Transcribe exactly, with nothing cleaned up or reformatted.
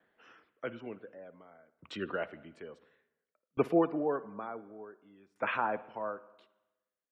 I just wanted to add my geographic details. The fourth ward, my ward, is the Hyde Park